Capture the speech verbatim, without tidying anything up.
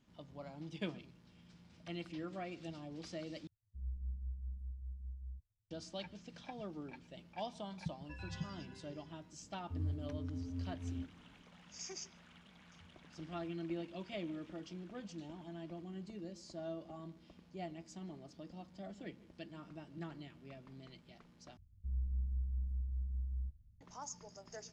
of what I'm doing. And if you're right, then I will say that you, just like with the color room thing. Also, I'm stalling for time, so I don't have to stop in the middle of this cutscene. So I'm probably going to be like, okay, we're approaching the bridge now, and I don't want to do this, so, um, yeah, next time on Let's Play Clock Tower three. But not about, not now, we have a minute yet, so. Possible that there's